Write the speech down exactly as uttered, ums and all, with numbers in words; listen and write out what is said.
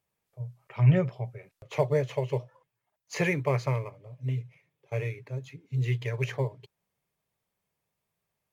당뇨 법에 초배 초소 스림 바상라니 다리다 인지 개부 초